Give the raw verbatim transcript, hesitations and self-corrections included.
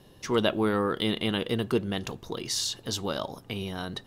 sure that we're in, in, a, in a good mental place as well. And